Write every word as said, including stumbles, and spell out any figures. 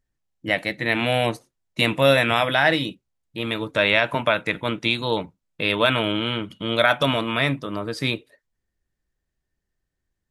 ya que tenemos tiempo de no hablar y, y me gustaría compartir contigo, eh, bueno, un, un grato momento. No sé si